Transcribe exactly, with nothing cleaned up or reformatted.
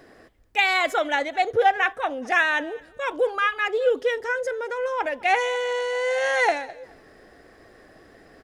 แกสมแล้วที่เป็นเพื่อนรักของฉันขอบคุณมากนะที่อยู่เคียงข้างฉันมาตลอดอะแก